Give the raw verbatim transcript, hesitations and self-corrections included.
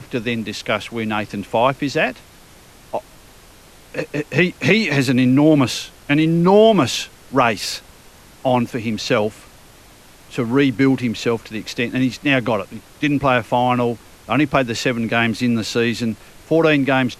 to then discuss where Nathan Fyfe is at. He he has an enormous, an enormous race on for himself to rebuild himself to the extent, and he's now got it. He didn't play a final, only played the seven games in the season, fourteen games